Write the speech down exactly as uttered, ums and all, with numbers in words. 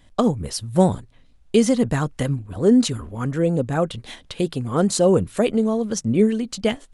"Oh, Miss Vaughn, is it about them Wellands you're wandering about and taking on so and frightening all of us nearly to death?"